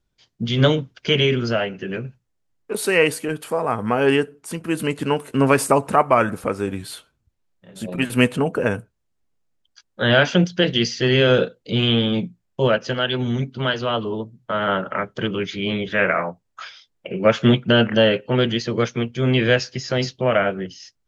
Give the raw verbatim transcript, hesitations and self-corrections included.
de não querer usar, entendeu? Eu sei, é isso que eu ia te falar. A maioria simplesmente não, não vai se dar o trabalho de fazer isso. Simplesmente não quer. É, eu acho um desperdício. Seria em, pô, adicionaria muito mais valor à, à trilogia em geral. Eu gosto muito da, da- como eu disse, eu gosto muito de universos que são exploráveis.